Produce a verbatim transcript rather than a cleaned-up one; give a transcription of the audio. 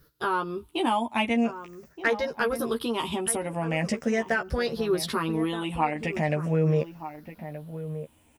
Um, you know, I didn't, um, you know, I didn't, I wasn't looking at him sort of romantically at that point. He was trying really hard to kind of woo me. Hard to kind of woo me.